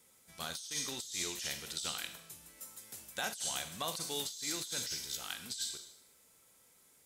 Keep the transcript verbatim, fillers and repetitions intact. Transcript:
by a single seal chamber design. That's why multiple seal sentry designs with